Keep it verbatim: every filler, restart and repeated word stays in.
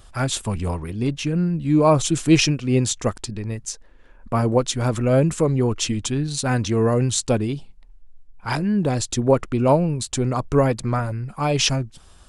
As for your religion, you are sufficiently instructed in it, by what you have learned from your tutors and your own study. And as to what belongs to an upright man, I shall